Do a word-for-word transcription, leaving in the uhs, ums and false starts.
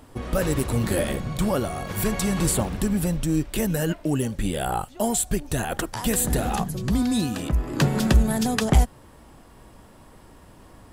Palais des Congrès, Douala, vingt et un décembre deux mille vingt-deux, Canal Olympia. En spectacle, guest star, Mimi.